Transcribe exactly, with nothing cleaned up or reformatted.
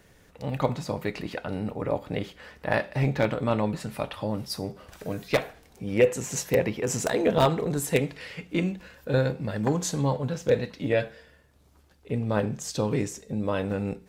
kommt es auch wirklich an oder auch nicht. Da hängt halt immer noch ein bisschen Vertrauen zu. Und ja, jetzt ist es fertig. Es ist eingerahmt und es hängt in äh, meinem Wohnzimmer und das werdet ihr in meinen Stories, in meinen